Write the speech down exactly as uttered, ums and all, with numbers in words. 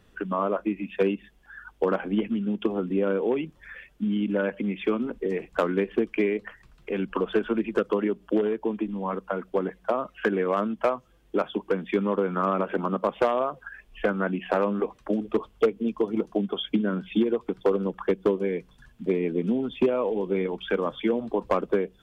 firmado a las dieciséis horas diez minutos del día de hoy, y la definición eh, establece que el proceso licitatorio puede continuar tal cual está. Se levanta la suspensión ordenada la semana pasada, se analizaron los puntos técnicos y los puntos financieros que fueron objeto de, de denuncia o de observación por parte